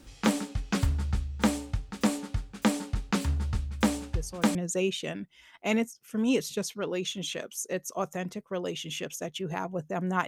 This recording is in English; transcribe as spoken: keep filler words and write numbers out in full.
This organization. And it's for me, it's just relationships. It's authentic relationships that you have with them, not